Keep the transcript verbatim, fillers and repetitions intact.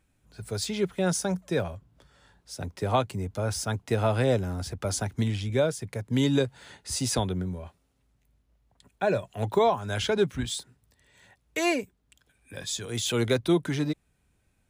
Cette fois-ci, j'ai pris un cinq téra. cinq téra qui n'est pas cinq téra réel, hein. C'est pas cinq mille gigas, c'est quatre mille six cents de mémoire. Alors, encore un achat de plus. Et la cerise sur le gâteau que j'ai